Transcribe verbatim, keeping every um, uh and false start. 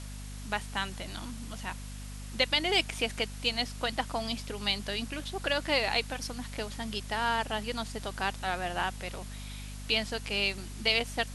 bastante, ¿no? O sea, depende de si es que tienes cuentas con un instrumento. Incluso creo que hay personas que usan guitarras. Yo no sé tocar, la verdad, pero pienso que debe ser